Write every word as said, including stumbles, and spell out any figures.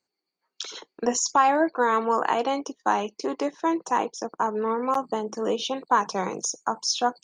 The spirogram will identify two different types of abnormal ventilation patterns: obstructive